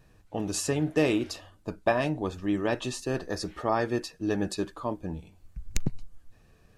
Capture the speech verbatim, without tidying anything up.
On the same date, the bank was re-registered as a private limited company.